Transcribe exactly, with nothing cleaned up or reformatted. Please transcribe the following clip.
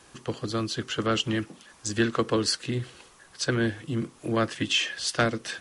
pochodzących przeważnie z Wielkopolski. Chcemy im ułatwić start